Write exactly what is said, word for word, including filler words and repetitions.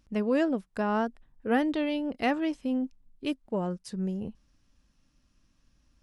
the will of God rendering everything equal to me.